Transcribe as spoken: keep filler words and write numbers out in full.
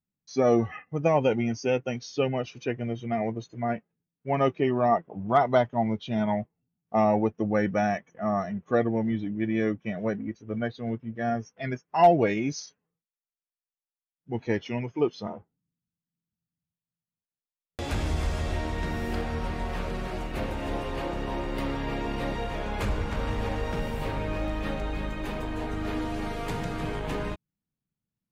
So with all that being said, thanks so much for checking this one out with us tonight. one OK Rock right back on the channel uh, with the Way Back. Uh, incredible music video. Can't wait to get to the next one with you guys. And as always, we'll catch you on the flip side.